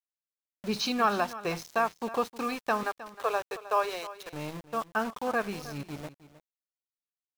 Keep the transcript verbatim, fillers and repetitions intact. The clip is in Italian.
Vicino alla stessa fu costruita una piccola tettoia in cemento ancora visibile.